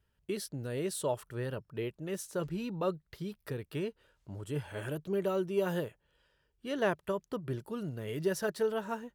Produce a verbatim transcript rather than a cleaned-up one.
इस नए software update ने सभी बग ठीक करके मुझे हैरत में डाल दिया है। यह लैपटॉप तो बिलकुल नए जैसा चल रहा है!